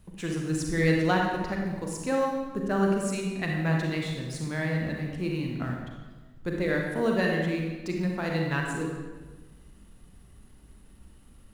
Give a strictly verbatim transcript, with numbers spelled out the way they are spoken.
Cultures of this period lacked the technical skill, the delicacy, and imagination of Sumerian and Akkadian art, but they are full of energy, dignified and massive,